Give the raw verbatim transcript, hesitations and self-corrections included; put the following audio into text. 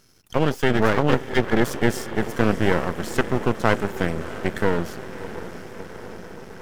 I want to say that right. I want to say that it's it's it's going to be a, a reciprocal type of thing, because